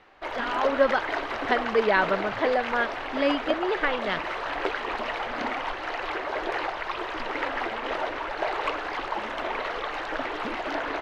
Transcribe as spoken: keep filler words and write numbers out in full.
ꯆꯥꯎꯔꯕ ꯈꯟꯕ ꯌꯥꯕ ꯃꯈꯜ ꯑꯃ ꯂꯩꯒꯅꯤ ꯍꯥꯏꯅ